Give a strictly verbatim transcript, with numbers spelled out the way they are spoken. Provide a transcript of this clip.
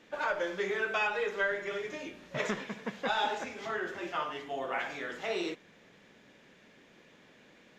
I've been beheaded by this very guillotine. uh, you see the murderous plate on this board right here is, hey,